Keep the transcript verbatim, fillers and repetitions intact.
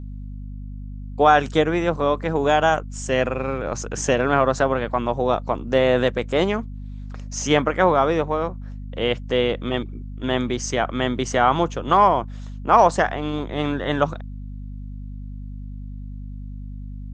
Cualquier videojuego que jugara, ser, o sea, ser el mejor. O sea, porque cuando jugaba, de, de pequeño, siempre que jugaba videojuegos, este, me, me envicia- me enviciaba mucho. No, no, o sea, en, en, en los,